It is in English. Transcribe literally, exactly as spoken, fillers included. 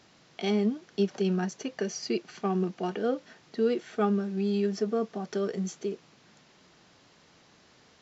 And if they must take a swig from a bottle, do it from a reusable bottle instead.